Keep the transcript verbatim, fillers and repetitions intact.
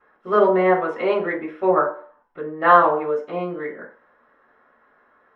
The little man was angry before, but now he was angrier.